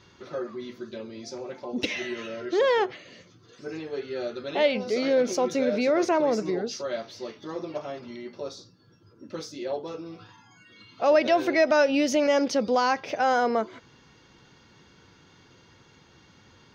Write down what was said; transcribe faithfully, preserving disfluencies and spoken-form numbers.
Card Wii for Dummies. I want to call this video that or something. But anyway, yeah, the bananas. Hey, are you insulting the viewers? I'm one of the viewers. Traps, like throw them behind you. You press, you press the L button. Oh wait, don't forget about using them to block um